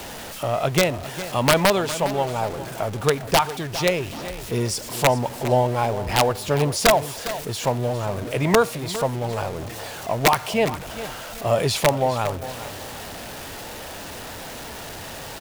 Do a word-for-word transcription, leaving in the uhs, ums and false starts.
Uh, again, uh, my mother is from Long Island. Uh, the great Doctor J is from Long Island. Howard Stern himself is from Long Island. Eddie Murphy is from Long Island. Uh, Rakim uh, is from Long Island.